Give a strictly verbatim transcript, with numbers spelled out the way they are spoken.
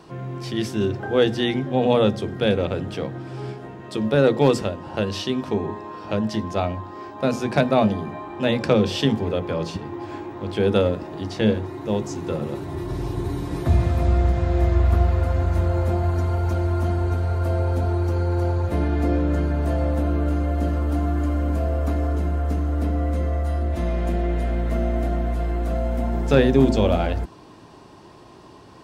其实我已经默默的准备了很久，准备的过程很辛苦、很紧张，但是看到你那一刻幸福的表情，我觉得一切都值得了。这一路走来，